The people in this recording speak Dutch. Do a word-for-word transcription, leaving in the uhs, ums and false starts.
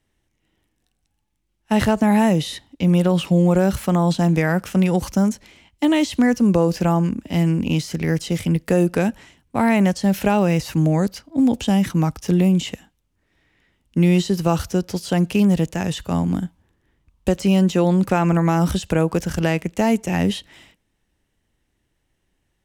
Hij gaat naar huis, inmiddels hongerig van al zijn werk van die ochtend, en hij smeert een boterham en installeert zich in de keuken, waar hij net zijn vrouw heeft vermoord, om op zijn gemak te lunchen. Nu is het wachten tot zijn kinderen thuiskomen. Patty en John kwamen normaal gesproken tegelijkertijd thuis,